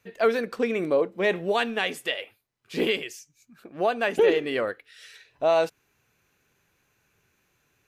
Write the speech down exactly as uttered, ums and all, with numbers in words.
I was in cleaning mode. We had one nice day. Jeez. One nice day in New York. Uh,